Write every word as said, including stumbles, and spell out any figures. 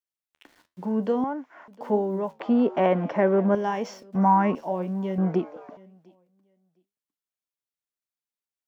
Gyudon, Korokke and Caramelized Maui Onion Dip.